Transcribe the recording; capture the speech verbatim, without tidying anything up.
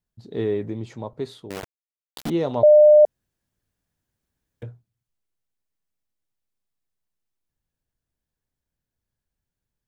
é, demitir uma pessoa que é uma